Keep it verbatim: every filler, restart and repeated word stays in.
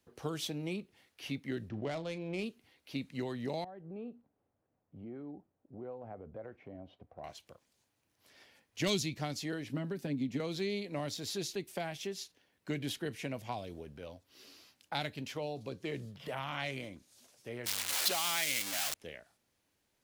person neat, keep your dwelling neat, keep your yard neat, you will have a better chance to prosper. Josie, concierge member. Thank you, Josie. Narcissistic fascist. Good description of Hollywood, Bill. Out of control, but they're dying. They are dying out there.